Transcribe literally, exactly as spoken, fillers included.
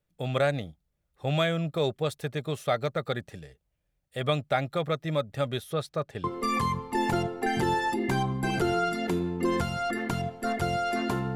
ଉମ୍‌ରାନୀ ହୁମାୟୁନ୍‌ଙ୍କ ଉପସ୍ଥିତିକୁ ସ୍ୱାଗତ କରିଥିଲେ ଏବଂ ତାଙ୍କ ପ୍ରତି ମଧ୍ୟ ବିଶ୍ୱସ୍ତ ଥିଲେ ।